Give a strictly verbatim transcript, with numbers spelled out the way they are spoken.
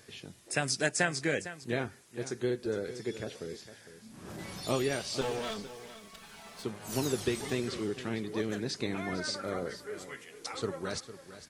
Sounds that sounds good. Yeah, it's a good uh, it's a good catchphrase. Oh yeah, so um, so one of the big things we were trying to do in this game was uh, sort of rest